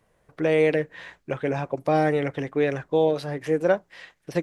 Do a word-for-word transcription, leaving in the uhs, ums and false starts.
players, los que los acompañan, los que les cuidan las cosas, etcétera. Entonces